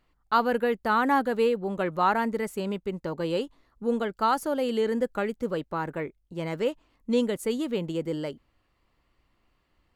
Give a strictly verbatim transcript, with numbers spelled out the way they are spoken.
அவர்கள் தானாகவே உங்கள் வாராந்திர சேமிப்பின் தொகையை உங்கள் காசோலையிலிருந்து கழித்து வைப்பார்கள், எனவே நீங்கள் செய்ய வேண்டியதில்லை.